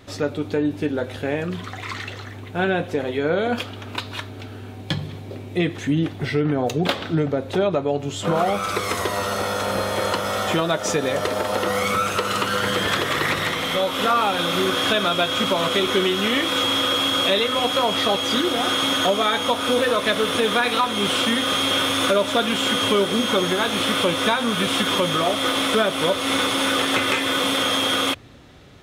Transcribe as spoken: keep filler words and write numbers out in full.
la totalité de la crème à l'intérieur. Et puis je mets en route le batteur, d'abord doucement, puis on accélère. Donc là, la crème a battu pendant quelques minutes. Elle est montée en chantilly. Hein. On va incorporer donc à peu près vingt grammes de sucre. Alors soit du sucre roux comme j'ai là, du sucre canne ou du sucre blanc, peu importe.